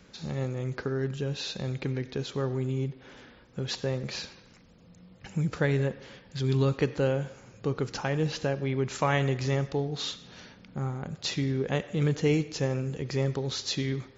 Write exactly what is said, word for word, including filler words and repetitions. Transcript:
and encourage us and convict us where we need those things. We pray that as we look at the book of Titus, that we would find examples uh, to imitate and examples to